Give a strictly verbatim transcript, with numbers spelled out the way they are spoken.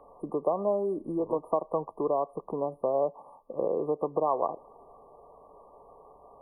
dodanej i jedną czwartą, która przekina, że, że to brałaś.